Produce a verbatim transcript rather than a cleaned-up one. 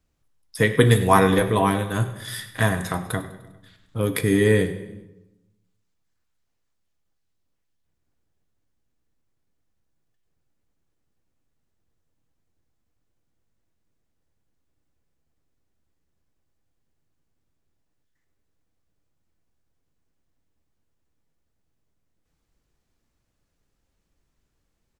เช็คเป็นหนึ่งวันเรียบร้อยแล้วนะอ่าครับครับโอเค